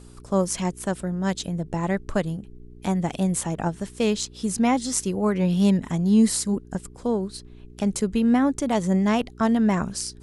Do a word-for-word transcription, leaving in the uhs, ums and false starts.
Clothes had suffered much in the batter pudding and the inside of the fish. His Majesty ordered him a new suit of clothes and to be mounted as a knight on a mouse.